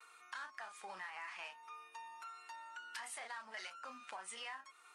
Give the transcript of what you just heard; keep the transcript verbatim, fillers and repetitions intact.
आपका फोन आया है। अस्सलामुअलैकुम फौजिया,